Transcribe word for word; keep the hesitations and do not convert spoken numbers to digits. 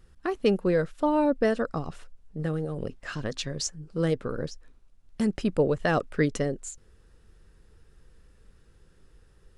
I think we are far better off knowing only cottagers and laborers, and people without pretense.